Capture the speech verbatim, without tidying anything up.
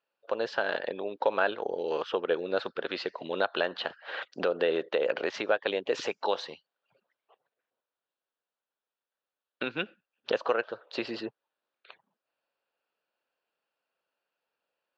pones a- en un comal o sobre una superficie como una plancha donde te reciba caliente, se cose. Ujú, es correcto. Sí, sí, sí.